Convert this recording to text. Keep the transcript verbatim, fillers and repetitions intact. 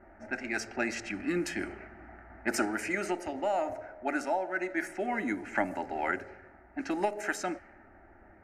that he has placed you into. It's a refusal to love what is already before you from the Lord and to look for some